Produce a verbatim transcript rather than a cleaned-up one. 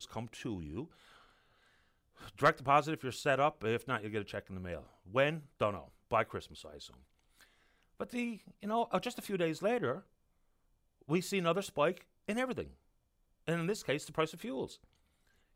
come to you. Direct deposit if you're set up. If not, you'll get a check in the mail. When? Don't know. By Christmas, I assume. But the, you know, just a few days later, we see another spike in everything. And in this case, the price of fuels.